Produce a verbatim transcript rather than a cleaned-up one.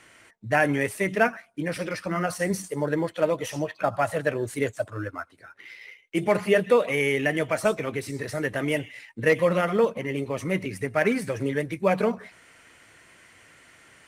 daño, etcétera, y nosotros con OnaSense hemos demostrado que somos capaces de reducir esta problemática. Y, por cierto, eh, el año pasado, creo que es interesante también recordarlo, en el InCosmetics de París dos mil veinticuatro,